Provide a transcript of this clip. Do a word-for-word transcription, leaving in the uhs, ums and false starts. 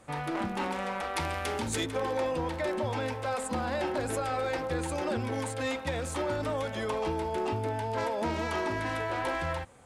Si todo lo que comentas la gente sabe que es un embuste y que sueno yo,